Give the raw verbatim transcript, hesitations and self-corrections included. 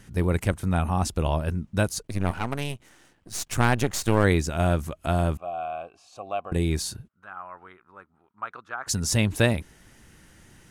they would have kept him in that hospital. And that's, you know, how many tragic stories of of uh, celebrities now are we, like Michael Jackson, the same thing.